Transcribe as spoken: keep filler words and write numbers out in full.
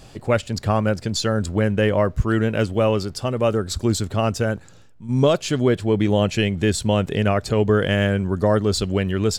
questions, comments, concerns when they are prudent, as well as a ton of other exclusive content, much of which we'll be launching this month in October. And regardless of when you're listening